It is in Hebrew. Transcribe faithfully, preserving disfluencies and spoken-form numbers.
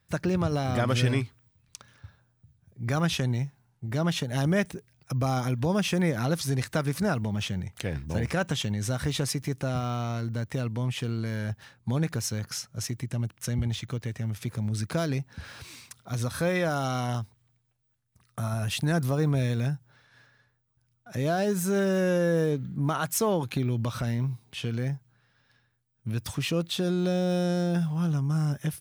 מסתכלים עליו... גם השני. גם השני. גם השני. האמת, באלבום השני, א', זה נכתב לפני האלבום השני. כן, ברור. זה לקראת השני. זה אחרי שעשיתי את ה... לדעתי, האלבום של מוניקה סקס. עשיתי איתם את פצעים בנשיקות, הייתי המפיק המוזיקלי. אז אחרי ה... השני הדברים האלה, היה איזה מעצור, כאילו, בחיים שלי. ותחושות של, וואלה, מה,